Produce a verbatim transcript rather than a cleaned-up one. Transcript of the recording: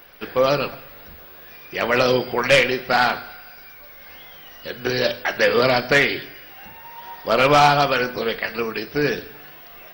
பேரும் எவ்வளவு கொள்ளையடித்தார் என்று அந்த விவரத்தை வருவாக வரித்துறை கண்டுபிடித்து